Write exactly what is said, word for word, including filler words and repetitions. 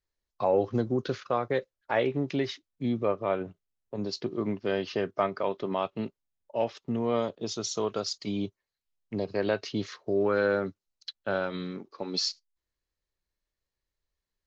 Auch eine gute Frage. Eigentlich überall findest du irgendwelche Bankautomaten. Oft nur ist es so, dass die eine relativ hohe ähm, Kommission